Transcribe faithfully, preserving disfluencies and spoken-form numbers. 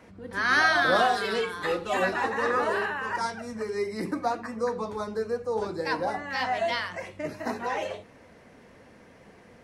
हाँ ये तो काकी दे देगी, बाकी दो भगवान दे दे तो हो जाएगा।